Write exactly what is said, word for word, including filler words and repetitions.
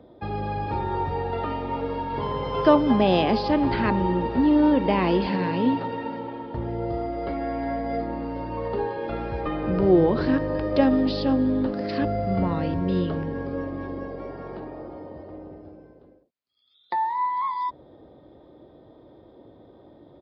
Công mẹ sanh thành như đại hải, bủa khắp trăm sông khắp mọi miền.